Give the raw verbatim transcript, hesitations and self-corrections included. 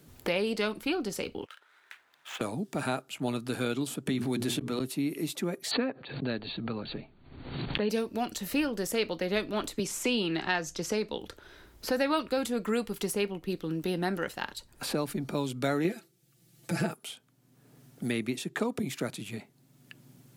they don't feel disabled. So perhaps one of the hurdles for people with disability is to accept their disability. They don't want to feel disabled. They don't want to be seen as disabled. So they won't go to a group of disabled people and be a member of that. A self-imposed barrier? Perhaps. Maybe it's a coping strategy.